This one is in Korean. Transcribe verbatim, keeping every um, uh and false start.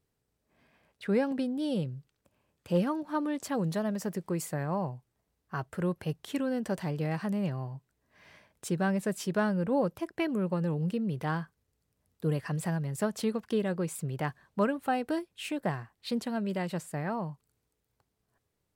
조영빈님, 대형 화물차 운전하면서 듣고 있어요. 앞으로 백 킬로미터는 더 달려야 하네요. 지방에서 지방으로 택배 물건을 옮깁니다. 노래 감상하면서 즐겁게 일하고 있습니다. 머른파이브 슈가 신청합니다 하셨어요.